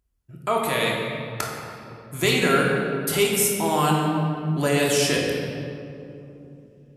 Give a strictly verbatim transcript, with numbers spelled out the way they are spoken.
Okay. Vader takes on Leia's ship.